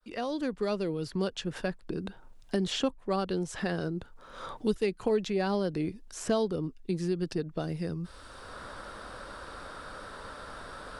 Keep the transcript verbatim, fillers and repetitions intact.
The elder brother was much affected, and shook Rawdon's hand with a cordiality seldom exhibited by him.